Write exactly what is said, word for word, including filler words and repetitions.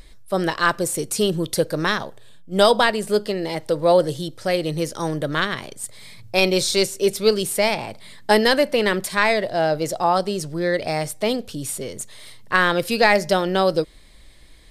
from the opposite team who took him out. Nobody's looking at the role that he played in his own demise. And it's just, it's really sad. Another thing I'm tired of is all these weird-ass think pieces. Um, if you guys don't know, the